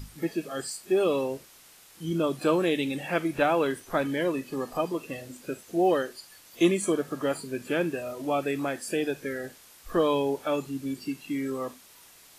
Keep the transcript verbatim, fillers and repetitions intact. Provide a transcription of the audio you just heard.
bitches are still, you know, donating in heavy dollars primarily to Republicans to thwart any sort of progressive agenda, while they might say that they're pro-L G B T Q or